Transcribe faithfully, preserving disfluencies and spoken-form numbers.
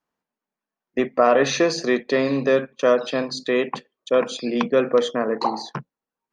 The parishes retain their church and state church legal personalities.